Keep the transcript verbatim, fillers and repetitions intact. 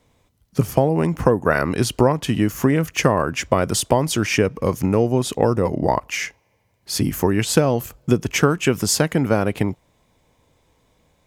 The following program is brought to you free of charge by the sponsorship of Novus Ordo Watch. See for yourself that the Church of the Second Vatican